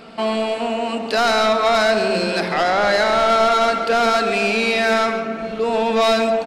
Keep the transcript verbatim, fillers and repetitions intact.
والحياة ليبلوكم